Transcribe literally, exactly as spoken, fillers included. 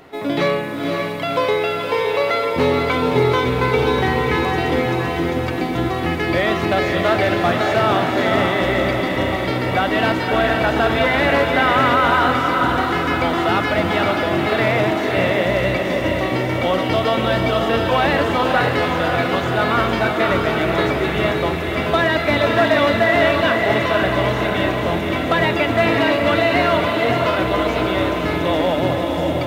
Esta ciudad del paisaje, la de las puertas abiertas, nos ha premiado con creces por todos nuestros esfuerzos al concedernos la manga que le venimos pidiendo, para que el coleo tenga justo reconocimiento, para que tenga el coleo justo reconocimiento.